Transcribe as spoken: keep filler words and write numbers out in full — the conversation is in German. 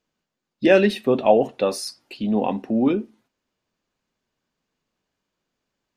Jährlich wird auch das "Kino am Pool.